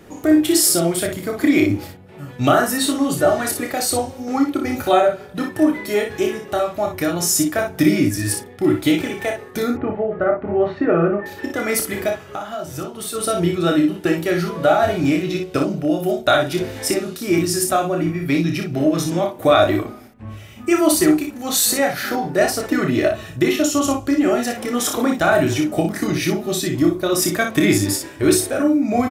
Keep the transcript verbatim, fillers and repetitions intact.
uma partição isso aqui que eu criei. Mas isso nos dá uma explicação muito bem clara do porquê ele tá com aquelas cicatrizes, por que que ele quer tanto voltar para o oceano, e também explica a razão dos seus amigos ali do tanque ajudarem ele de tão boa vontade, sendo que eles estavam ali vivendo de boas no aquário. E você, o que você achou dessa teoria? Deixa suas opiniões aqui nos comentários de como que o Gil conseguiu aquelas cicatrizes. Eu espero muito